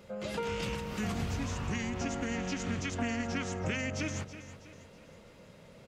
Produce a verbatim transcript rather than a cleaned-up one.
Peaches, peaches, peaches, peaches, peaches, peaches.